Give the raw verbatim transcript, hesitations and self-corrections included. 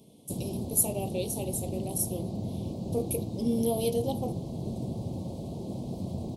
eh, empezar a revisar esa relación, porque no eres la forma